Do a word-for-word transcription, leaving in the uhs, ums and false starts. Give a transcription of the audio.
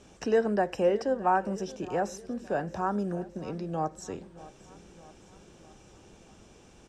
klirrender Kälte wagen sich die ersten für ein paar Minuten in die Nordsee.